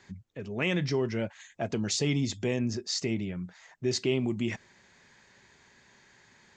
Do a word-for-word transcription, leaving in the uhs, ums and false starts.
Atlanta, Georgia, at the Mercedes-Benz Stadium. This game would be